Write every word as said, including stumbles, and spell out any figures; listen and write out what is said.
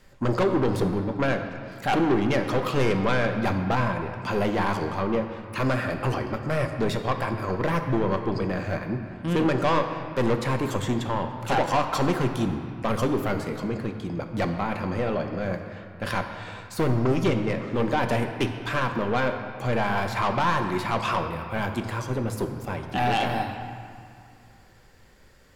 มันก็อุดมสมบูรณ์มากๆคุณหลุยเนี่ยเขาเคลมว่ายัมบ้าเนี่ยภรรยาของเขาเนี่ยทำอาหารอร่อยมากๆโดยเฉพาะการเอารากบัวมาปรุงเป็นอาหารซึ่งมันก็เป็นรสชาติที่เขาชื่นชอบเขาบอกเขาเขาไม่เคยกินตอนเขาอยู่ฝรั่งเศสเขาไม่เคยกินแบบยัมบ้าทำให้อร่อยมากนะครับส่วนมื้อเย็นเนี่ยนนก็อาจจะติดภาพนะว่าพอเวลาชาวบ้านหรือชาวเผ่าเนี่ยเวลากินข้าวเขาจะมาสุมไฟกินด้วยกัน